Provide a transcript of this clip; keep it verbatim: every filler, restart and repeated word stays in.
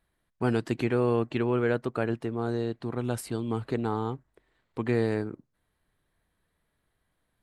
Bueno, te quiero, quiero volver a tocar el tema de tu relación más que nada, porque